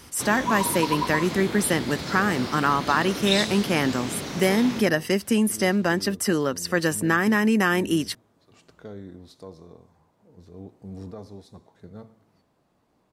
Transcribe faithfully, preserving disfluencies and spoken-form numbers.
Start by saving thirty-three percent with Prime on all body care and candles. Then get a fifteen-stem bunch of tulips for just nine ninety-nine each. Също така и вода за, за, вода за устна кухина.